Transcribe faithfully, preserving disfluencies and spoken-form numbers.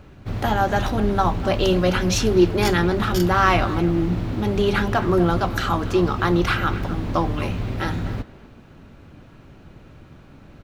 แต่เราจะทนหลอกตัวเองไปทั้งชีวิตเนี่ยนะมันทำได้เหรอมันมันดีทั้งกับมึงแล้วกับเขาจริงเหรออันนี้ถามตรงๆเลย